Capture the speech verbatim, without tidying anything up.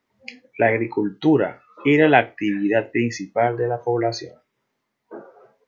La agricultura era la actividad principal de la población.